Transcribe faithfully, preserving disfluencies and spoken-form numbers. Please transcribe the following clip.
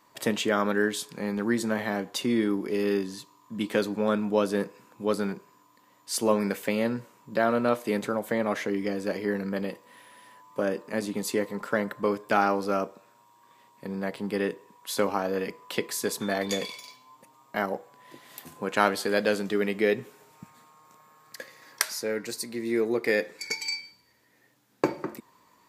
potentiometers, and the reason I have two is because one wasn't wasn't slowing the fan down enough, the internal fan. I'll show you guys that here in a minute. But as you can see, I can crank both dials up, and then I can get it so high that it kicks this magnet out, which obviously that doesn't do any good. So just to give you a look at